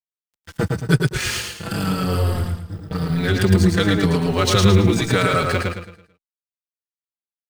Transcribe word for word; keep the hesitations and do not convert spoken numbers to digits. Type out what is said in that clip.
המנהלת המוזיקלית או המורה שלנו למוזיקה